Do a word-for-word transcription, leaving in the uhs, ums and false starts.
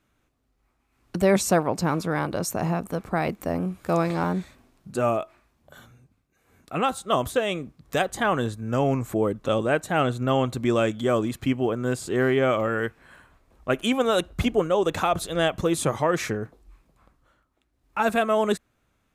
There's several towns around us that have the pride thing going on. Uh, I'm not. No, I'm saying that town is known for it, though. That town is known to be like, yo, these people in this area are like, even though like, people know the cops in that place are harsher. I've had my own experience.